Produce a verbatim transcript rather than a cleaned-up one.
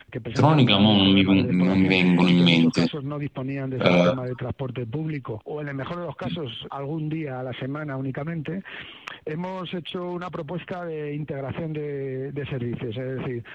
que Electrónica, presentan mo, non mi, problemas de non mi colapso, vengono in que en muchos mente. casos no disponían de Eh, sistema de transporte público o en el mejor de los casos algún día a la semana únicamente, hemos hecho una propuesta de integración de, de servicios, es decir,